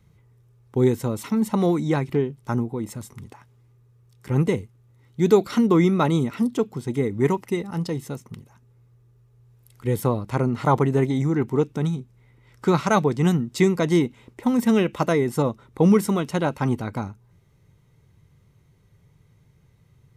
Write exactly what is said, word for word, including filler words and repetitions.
모여서 삼삼오오 이야기를 나누고 있었습니다. 그런데 유독 한 노인만이 한쪽 구석에 외롭게 앉아 있었습니다. 그래서 다른 할아버지들에게 이유를 물었더니 그 할아버지는 지금까지 평생을 바다에서 보물섬을 찾아 다니다가